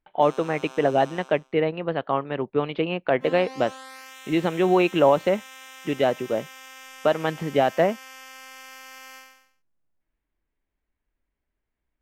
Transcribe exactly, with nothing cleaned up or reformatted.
Automatic पे लगा देना, कटते रहेंगे, बस अकाउंट में रुपए होने चाहिए, कट गए बस। ये समझो वो एक लॉस है जो जा चुका है, पर मंथ जाता है।